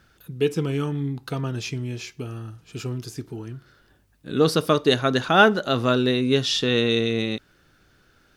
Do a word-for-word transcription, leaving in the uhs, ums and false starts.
בעצם היום כמה אנשים יש ששומעים את הסיפורים? לא ספרתי אחד אחד, אבל יש